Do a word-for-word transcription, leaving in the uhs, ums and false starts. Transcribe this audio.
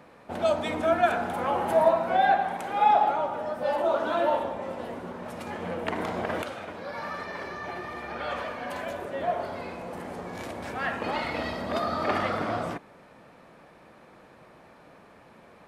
Go, Dean, turn it!